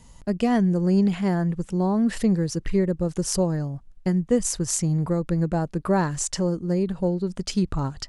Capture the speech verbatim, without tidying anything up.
Again the lean hand with long fingers appeared above the soil, and this was seen groping about the grass till it laid hold of the teapot.